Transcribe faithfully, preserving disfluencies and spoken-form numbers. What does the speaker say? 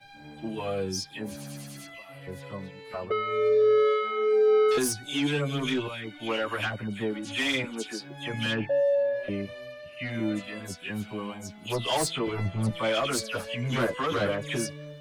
was influenced by Homecoming. Because even a movie like Whatever Happened to Baby Jane, which is immeasurably huge in its influence, was also influenced by other stuff. You can go right, further right. back because